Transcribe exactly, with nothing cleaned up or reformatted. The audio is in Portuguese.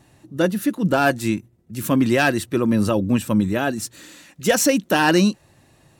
da dificuldade de familiares, pelo menos alguns familiares, de aceitarem